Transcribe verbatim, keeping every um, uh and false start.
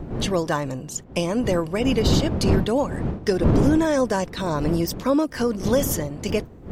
natural diamonds, and they're ready to ship to your door. Go to Blue Nile dot com and use promo code LISTEN to get